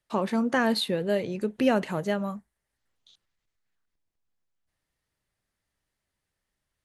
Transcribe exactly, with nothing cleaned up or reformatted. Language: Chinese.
考上大学的一个必要条件吗？